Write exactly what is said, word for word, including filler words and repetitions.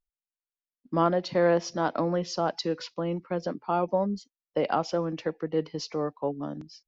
Monetarists not only sought to explain present problems, they also interpreted historical ones.